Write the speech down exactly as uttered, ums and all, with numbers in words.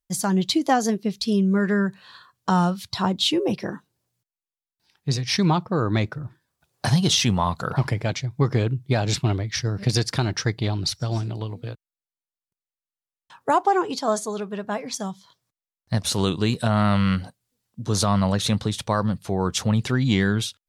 on a two thousand fifteen murder of Todd Shoemaker. Is it Schumacher or Maker? I think it's Schumacher. Okay, gotcha. We're good. Yeah, I just want to make sure because it's kind of tricky on the spelling a little bit. Rob, why don't you tell us a little bit about yourself? Absolutely. Um, was on the Lexington Police Department for twenty-three years.